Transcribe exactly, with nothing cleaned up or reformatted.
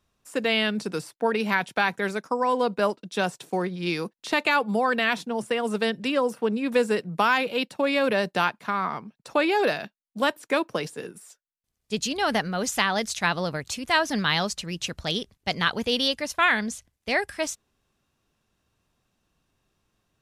sedan to the sporty hatchback, there's a Corolla built just for you. Check out more national sales event deals when you visit buy a toyota dot com. Toyota, let's go places. Did you know that most salads travel over two thousand miles to reach your plate? But not with eighty acres Farms. They're crisp.